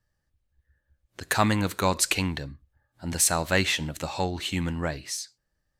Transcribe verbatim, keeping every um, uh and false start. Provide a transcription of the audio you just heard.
The coming of God's kingdom and the salvation of the whole human race